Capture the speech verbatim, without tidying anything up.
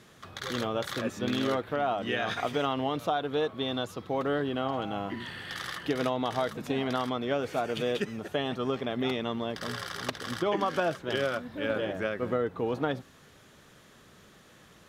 you know, that's the, that's the New York, York crowd. Yeah. You know? I've been on one side of it, being a supporter, you know, and uh, giving all my heart to the team, and I'm on the other side of it, and the fans are looking at me, and I'm like, I'm, I'm doing my best, man. Yeah, yeah, yeah, exactly. But very cool. It's nice.